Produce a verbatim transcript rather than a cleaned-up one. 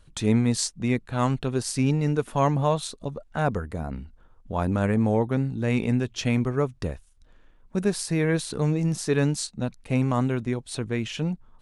Tim is the account of a scene in the farmhouse of Abergann, while Mary Morgan lay in the chamber of death, with a series of incidents that came under the observation